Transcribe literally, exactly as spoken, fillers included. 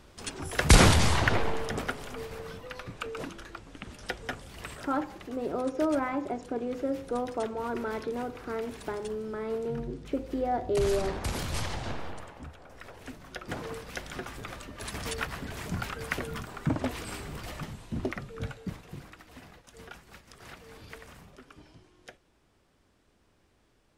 Costs may also rise as producers go for more marginal tons by mining trickier areas.